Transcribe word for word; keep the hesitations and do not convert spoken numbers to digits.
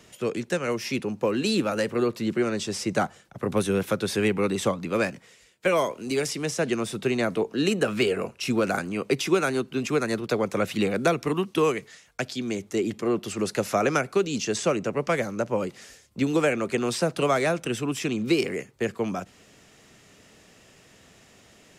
Il tema era uscito un po', l'I V A dai prodotti di prima necessità, a proposito del fatto che servirebbero dei soldi, va bene. Però diversi messaggi hanno sottolineato lì davvero ci guadagno e ci guadagno, ci guadagna tutta quanta la filiera, dal produttore a chi mette il prodotto sullo scaffale. Marco dice, solita propaganda poi di un governo che non sa trovare altre soluzioni vere per combattere.